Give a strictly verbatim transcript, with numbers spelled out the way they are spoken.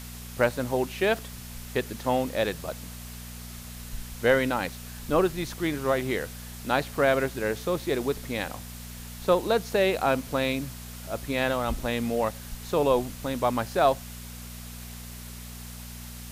Press and hold shift, hit the tone edit button. Very nice. Notice these screens right here. Nice parameters that are associated with piano. So let's say I'm playing a piano and I'm playing more solo, playing by myself.